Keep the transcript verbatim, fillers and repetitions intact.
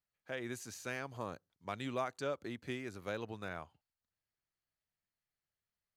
Hey, this is Sam Hunt. My new Locked Up E P is available now.